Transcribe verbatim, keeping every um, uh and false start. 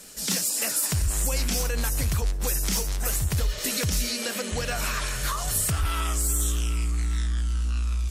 Just that's way more than I can cope with. Hopeless, dope D M G, living with a hot